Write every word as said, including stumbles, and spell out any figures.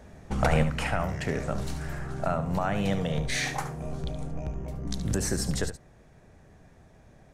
I encounter them. Uh, my image, this is just